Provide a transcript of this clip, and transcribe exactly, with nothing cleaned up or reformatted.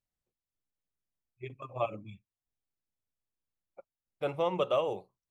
दीपक army. Confirm बताओ।